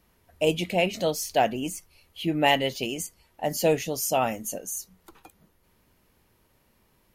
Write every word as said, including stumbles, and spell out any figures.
Educational Studies, Humanities and Social Sciences.